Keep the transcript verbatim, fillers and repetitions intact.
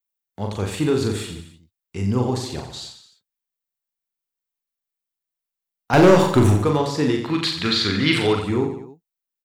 entre philosophie et neurosciences. Alors que vous commencez l'écoute de ce livre audio,